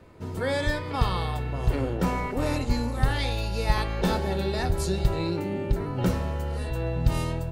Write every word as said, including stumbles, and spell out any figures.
Pretty mama, when you ain't got nothing left to do.